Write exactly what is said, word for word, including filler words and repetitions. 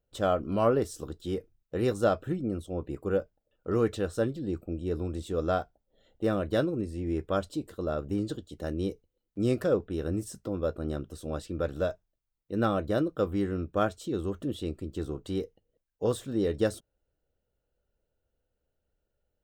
Char Marles Lgji, Riza Prinin Son Bikur, Roich Sanjili Kungi Longrishola, Diang Janong Ziwi Parchi Kla, Dinjik Gitani, Nienka Upi, Nisiton Vatanyam to Sonashimbarla, Yanar Janka Virun Parchi, Zotun Shen Kinkizoti, Australia Jas